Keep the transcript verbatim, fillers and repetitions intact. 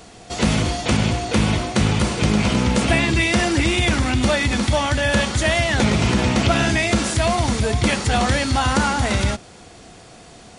Standing here and waiting for the chance, burning soul, the guitar in my